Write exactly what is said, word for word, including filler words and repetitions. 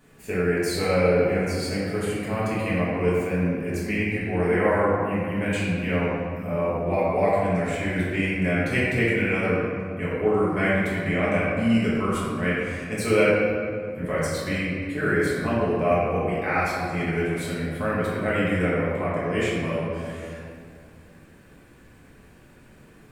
theory. It's uh, you know, it's the same Christian Conti came up with, and it's meeting people where they are. You, you mentioned, you know, uh, walk, walking in their shoes, being them, take, taking another, you know, order of magnitude beyond that, be the person, right? And so that invites us to be curious and humble about what we ask of the individual sitting in front of us. But how do you do that on a population level?